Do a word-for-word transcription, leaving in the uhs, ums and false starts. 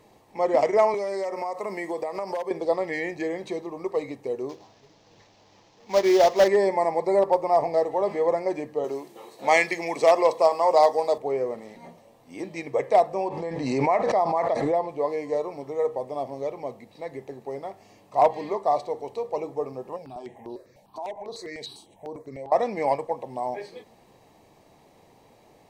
మరి హరిరామయ్య గారు మాత్రం మీకు దండం బాబు ఇంతకన్నా నేనేం చేయలేని చేతుడు ఉండి పైకెత్తాడు. మరి అట్లాగే మన ముద్దగడ పద్మనాభం గారు కూడా వివరంగా చెప్పాడు, మా ఇంటికి మూడు సార్లు వస్తా అన్నావు రాకుండా పోయావని. ఏం దీన్ని బట్టి అర్థమవుతుందండి, ఏ మాటకి ఆ మాట హరిరామ జోగయ్య గారు ముద్దగడ పద్మనాభం గారు మాకు గిట్టినా గిట్టకపోయినా కాపుల్లో కాస్తో కోస్తో పలుకుబడి ఉన్నటువంటి నాయకులు, కాపులు శ్రేయస్సు కోరుకునేవారని మేము అనుకుంటున్నాం.